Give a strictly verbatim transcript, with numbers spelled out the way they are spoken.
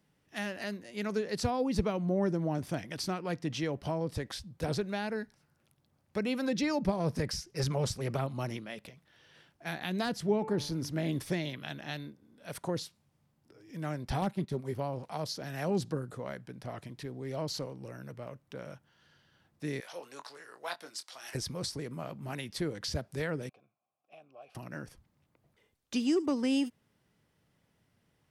And, and, you know, it's always about more than one thing. It's not like the geopolitics doesn't matter, but even the geopolitics is mostly about money making. And, and that's Wilkerson's main theme. And, and of course, you know, in talking to him, we've all also, and Ellsberg, who I've been talking to, we also learn about uh, the whole nuclear weapons plant is mostly about money too, except there they can end life on Earth. Do you believe